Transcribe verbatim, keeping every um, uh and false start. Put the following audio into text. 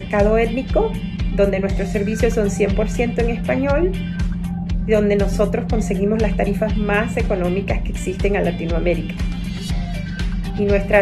mercado étnico, donde nuestros servicios son cien por ciento en español, donde nosotros conseguimos las tarifas más económicas que existen en Latinoamérica. Y nuestra